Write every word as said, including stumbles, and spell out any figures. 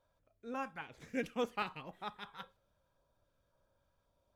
เลิศอะคือสาว